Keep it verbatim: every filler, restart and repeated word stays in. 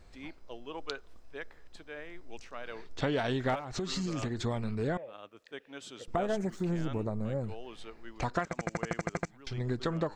저희 아이가 소시지를 되게 좋아하는데요. 빨간색 소시지보다는 닭가슴살 주는 게 좀 더